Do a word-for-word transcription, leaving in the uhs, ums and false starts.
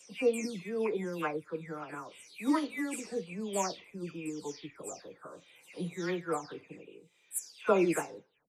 things you in your life from here on out. You are here because you want to be able to show up as her. And here is your opportunity. So you guys,